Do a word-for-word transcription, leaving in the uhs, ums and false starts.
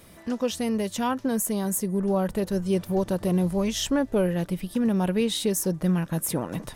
Nuk është ende qartë nëse janë siguruar tetëdhjetë votat e nevojshme për ratifikimin e marrëveshjes së demarkacionit.